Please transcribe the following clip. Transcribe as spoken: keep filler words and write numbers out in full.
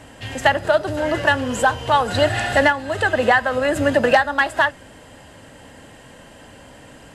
Espero todo mundo para nos aplaudir. Daniel, muito obrigada. Luiz, muito obrigada. Mais tarde...